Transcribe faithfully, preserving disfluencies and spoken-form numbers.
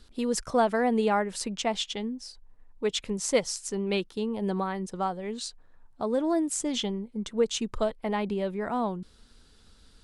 He was clever in the art of suggestions, which consists in making, in the minds of others, a little incision into which you put an idea of your own.